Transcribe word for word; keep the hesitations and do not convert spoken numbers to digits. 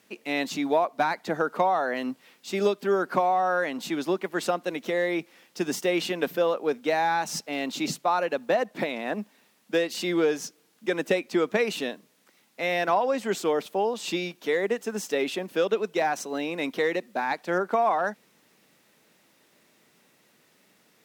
and she walked back to her car, and she looked through her car, and she was looking for something to carry to the station to fill it with gas, and she spotted a bedpan that she was going to take to a patient. And always resourceful, she carried it to the station, filled it with gasoline, and carried it back to her car.